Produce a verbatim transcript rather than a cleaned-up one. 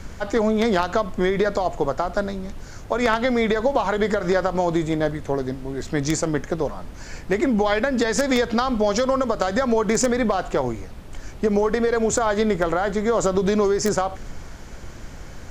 बातें हुई हैं, यहाँ का मीडिया तो आपको बताता नहीं है, और यहाँ के मीडिया को बाहर भी कर दिया था मोदी जी ने अभी थोड़े दिन इसमें जी समिट के दौरान। लेकिन बाइडन जैसे वियतनाम पहुँचे उन्होंने बता दिया मोदी से मेरी बात क्या हुई है। ये मोदी मेरे मुँह से आज ही निकल रहा है, क्योंकि असदुद्दीन ओवैसी साहब